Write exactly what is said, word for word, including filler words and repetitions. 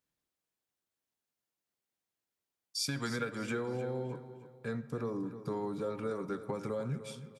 Sí, pues mira, yo llevo en producto ya alrededor de cuatro años.